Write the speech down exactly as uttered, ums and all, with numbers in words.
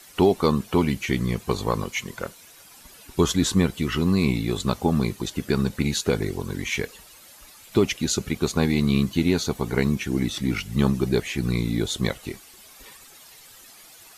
током, то лечение позвоночника. После смерти жены ее знакомые постепенно перестали его навещать. Точки соприкосновения интересов ограничивались лишь днем годовщины ее смерти.